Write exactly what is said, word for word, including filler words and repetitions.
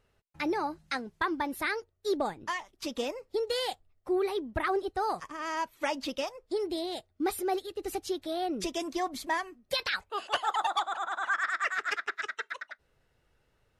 Ano ang pambansang ibon? Ah, uh, chicken? Hindi! Kulay brown ito. Ah, uh, fried chicken? Hindi. Mas maliit ito sa chicken. Chicken cubes, ma'am. Get out!